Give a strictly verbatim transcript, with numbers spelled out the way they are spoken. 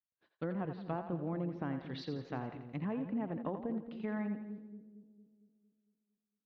Learn how to spot the warning signs for suicide and how you can have an open, caring,